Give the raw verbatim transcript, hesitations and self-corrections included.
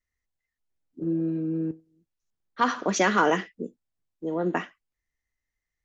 嗯，好，我想好了，你你问吧。